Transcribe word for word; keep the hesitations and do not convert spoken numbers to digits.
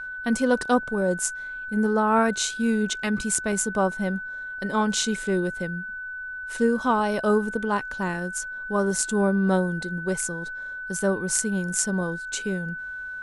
and he looked upwards in the large, huge, empty space above him, and on she flew with him. Flew high over the black clouds, while the storm moaned and whistled, as though it were singing some old tune.